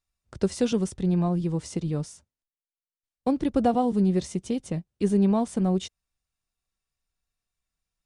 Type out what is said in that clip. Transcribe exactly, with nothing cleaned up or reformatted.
кто все же воспринимал его всерьез. Он преподавал в университете и занимался научной